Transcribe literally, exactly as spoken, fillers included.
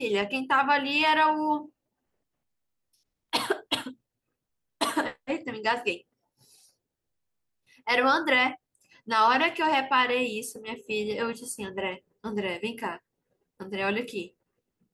filha. Quem tava ali era o... Eita, me engasguei. Era o André. Na hora que eu reparei isso, minha filha, eu disse assim, André, André, vem cá. André, olha aqui.